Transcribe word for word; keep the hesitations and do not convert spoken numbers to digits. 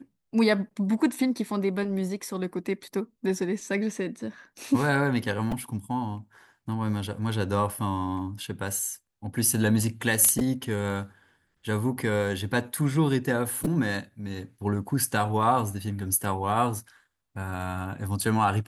Où il y a beaucoup de films qui font des bonnes musiques sur le côté plutôt. Désolée, c'est ça que j'essaie de dire. Ouais, ouais, mais carrément, je comprends, hein. Non, ouais, moi, j'a- moi, j'adore. Enfin, je sais pas. c'est- En plus, c'est de la musique classique. euh, J'avoue que j'ai pas toujours été à fond, mais, mais pour le coup, Star Wars, des films comme Star Wars, euh, éventuellement Harry